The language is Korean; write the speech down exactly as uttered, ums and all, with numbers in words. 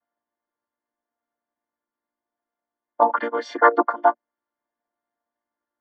어, 그리고 시간도 금방